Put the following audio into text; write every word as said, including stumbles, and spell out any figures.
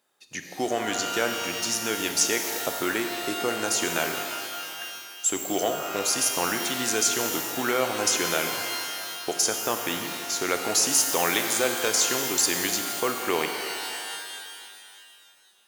du courant musical du dix-neuvième siècle appelé École nationale. Ce courant consiste en l'utilisation de couleurs nationales. Pour certains pays, cela consiste en l'exaltation de ces musiques folkloriques.